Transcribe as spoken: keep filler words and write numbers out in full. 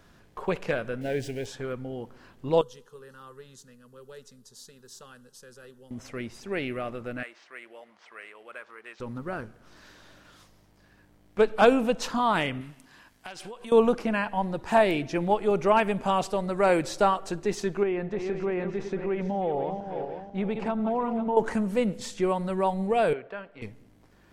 quicker than those of us who are more logical in our reasoning, and we're waiting to see the sign that says A one three three rather than A three one three or whatever it is on the road. But over time, as what you're looking at on the page and what you're driving past on the road start to disagree and disagree and disagree more, you become more and more convinced you're on the wrong road, don't you?